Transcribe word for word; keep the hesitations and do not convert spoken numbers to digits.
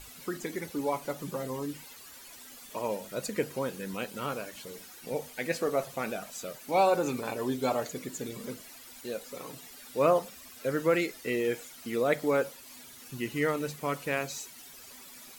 free ticket if we walked up in bright orange? Oh, that's a good point. They might not, actually. Well, I guess we're about to find out, so. Well, it doesn't matter. We've got our tickets anyway. Yep. So. Well, everybody, if you like what you hear on this podcast,